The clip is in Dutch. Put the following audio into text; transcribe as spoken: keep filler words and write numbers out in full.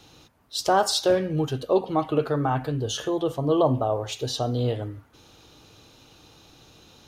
Staatssteun moet het ook makkelijker maken de schulden van de landbouwers te saneren.